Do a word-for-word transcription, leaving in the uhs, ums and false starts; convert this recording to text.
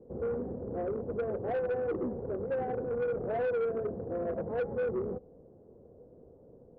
Uh, you should go all the way from here out of here, all the way uh, to High City.